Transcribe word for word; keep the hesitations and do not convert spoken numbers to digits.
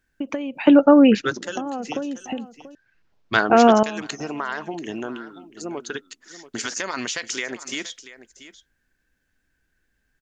طيب حلو قوي. مش بتكلم اه كتير كويس حلو. ما مش اه. بتكلم كتير معاهم، لان أنا زي ما قلت لك مش بتكلم عن مشاكل يعني كتير.